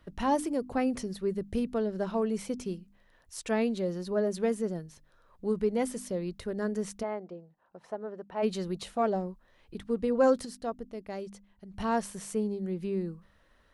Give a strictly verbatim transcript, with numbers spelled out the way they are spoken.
The passing acquaintance with the people of the holy city, strangers as well as residents, will be necessary to an understanding of some of the pages which follow. It will be well to stop at the gate and pass the scene in review.